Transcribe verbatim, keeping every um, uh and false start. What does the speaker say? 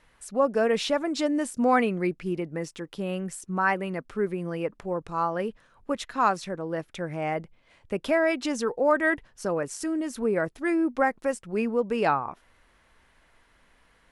"We'll go to Scheveningen this morning," repeated Mister King, smiling approvingly at poor Polly, which caused her to lift her head. "The carriages are ordered, so as soon as we are through breakfast we will be off."